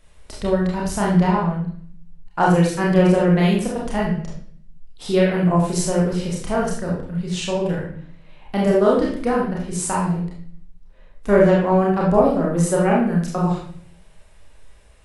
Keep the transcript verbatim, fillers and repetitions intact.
turned upside down, others under the remains of a tent. Here an officer with his telescope on his shoulder and a loaded gun at his side. Further on, a boiler with the remnants of a